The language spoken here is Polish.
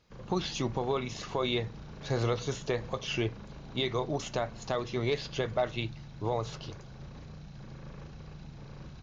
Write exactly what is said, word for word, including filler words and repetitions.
Puścił powoli swoje przezroczyste oczy. Jego usta stały się jeszcze bardziej wąskie.